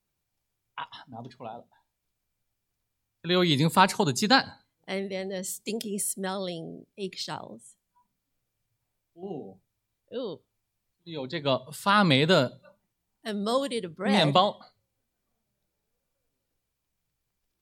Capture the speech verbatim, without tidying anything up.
啊，拿不出来了。这里有已经发臭的鸡蛋。And then the stinky smelling eggshells. 哦，哦，有这个发霉的 molded bread. 面包。